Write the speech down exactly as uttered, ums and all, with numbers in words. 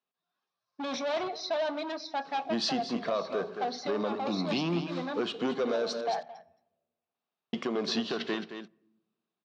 Visitenkarte, wenn man in Wien als Bürgermeister Entwicklungen sicherstellt.